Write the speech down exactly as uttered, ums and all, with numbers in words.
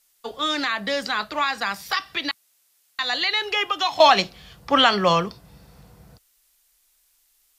un an deux ans trois ans sàppi na la leneen ngay bëgg a xooli pour lan loolu